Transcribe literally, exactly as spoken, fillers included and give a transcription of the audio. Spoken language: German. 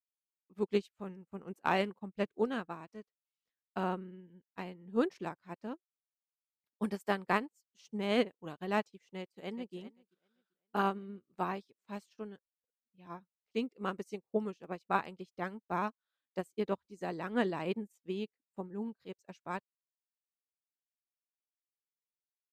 wirklich von von uns allen komplett unerwartet, ähm, einen Hirnschlag hatte und es dann ganz schnell oder relativ schnell zu Ende ging, ähm, war ich fast schon ja, klingt immer 'n bisschen komisch, aber ich war eigentlich dankbar, dass ihr doch dieser lange Leidensweg vom Lungenkrebs erspart